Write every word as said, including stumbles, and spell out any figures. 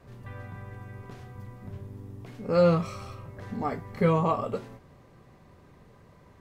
Ugh, my god.